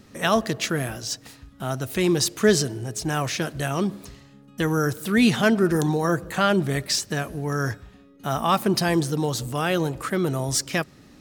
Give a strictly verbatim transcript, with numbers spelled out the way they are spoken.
Alcatraz, uh, the famous prison that's now shut down, there were three hundred or more convicts that were uh, oftentimes the most violent criminals kept